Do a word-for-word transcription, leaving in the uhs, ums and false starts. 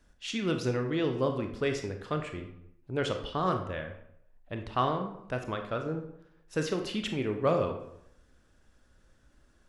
She lives in a real lovely place in the country, and there's a pond there. And Tom, that's my cousin, says he'll teach me to row.